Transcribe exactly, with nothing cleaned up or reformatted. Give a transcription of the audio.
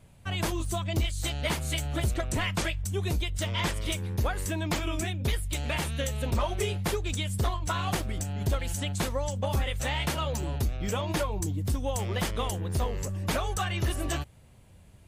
Who's talking this shit, that shit, Chris Kirkpatrick, you can get your ass kicked worse than them little Limp Bizkit bastards. And Moby, you can get stomped by Obi. You thirty-six year old boy-headed fag lonely. You don't know me, you're too old, let go, it's over. Nobody listen to